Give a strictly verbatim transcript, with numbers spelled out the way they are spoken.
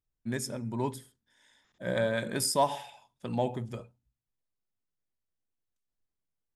نسأل بلطف. آه، ايه الصح في الموقف ده؟